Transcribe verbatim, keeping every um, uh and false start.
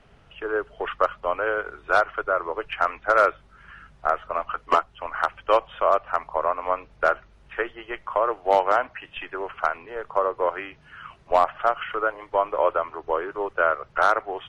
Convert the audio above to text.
که خوشبختانه ظرف در واقع کمتر از عرض کنم خدمتتون هفتاد ساعت همکارانمان در طی یک کار واقعا پیچیده و فنی کارآگاهی موفق شدن این باند آدمربایی رو در غرب